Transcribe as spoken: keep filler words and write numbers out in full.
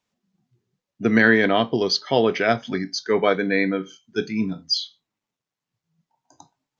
The Marianopolis college athletes go by the name of the Demons.